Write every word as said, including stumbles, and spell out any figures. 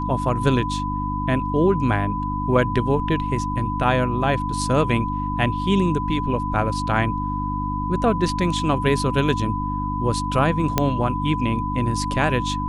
of our village, an old man who had devoted his entire life to serving and healing the people of Palestine without distinction of race or religion, was driving home one evening in his carriage